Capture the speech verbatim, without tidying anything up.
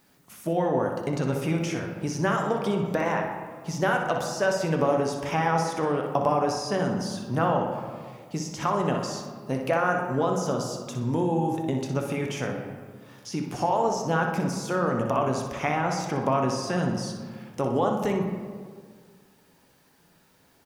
forward into the future. He's not looking back. He's not obsessing about his past or about his sins. No, he's telling us that God wants us to move into the future. See, Paul is not concerned about his past or about his sins. The one thing